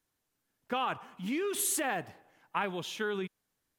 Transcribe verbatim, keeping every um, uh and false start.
God, you said, I will surely